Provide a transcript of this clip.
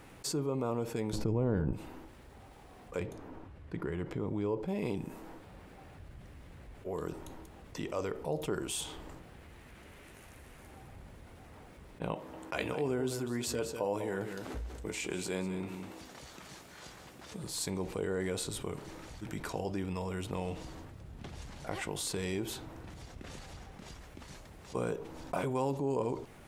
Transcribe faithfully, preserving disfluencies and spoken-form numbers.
Massive amount of things to learn, like the Greater Wheel of Pain, or the other altars. Now, I know there's the reset ball here, which is in single player, I guess is what would be called, even though there's no actual saves. But I will go out